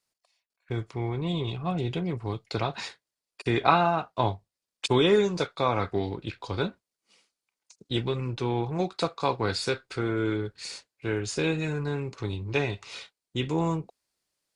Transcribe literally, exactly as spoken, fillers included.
그분이, 아, 이름이 뭐였더라? 그, 아, 어, 조예은 작가라고 있거든? 이분도 한국 작가고 에스에프를 쓰는 분인데, 이분